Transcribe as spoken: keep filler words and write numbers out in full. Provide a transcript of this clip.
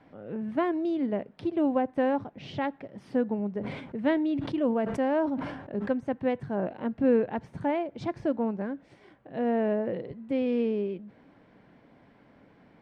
vingt mille kilowattheures chaque seconde. vingt mille kilowattheures, euh, comme ça peut être un peu abstrait, chaque seconde. Hein, euh, des...